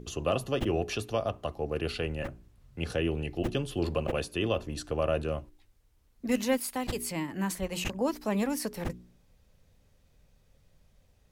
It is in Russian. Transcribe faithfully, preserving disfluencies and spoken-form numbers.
государства и общества от такого решения. Михаил Никулкин, служба новостей Латвийского радио. Бюджет столицы на следующий год планируется утвердить.